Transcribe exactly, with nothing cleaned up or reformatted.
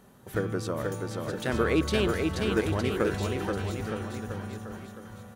Fair Bazaar, September eighteenth to the twenty-first.